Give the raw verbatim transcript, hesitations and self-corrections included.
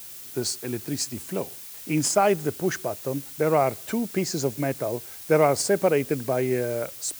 this electricity flow. Inside the push button, there are two pieces of metal that are separated by a